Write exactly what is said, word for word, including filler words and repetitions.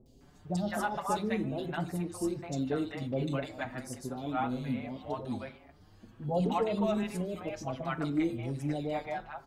जहां तमाम सभी नग्न किसी ने चलते एक बड़ी बहन के ससुराल में मौत हो गई है। बॉडी को अमेरिका में पोस्टमार्टम के लिए भेज दिया गया था।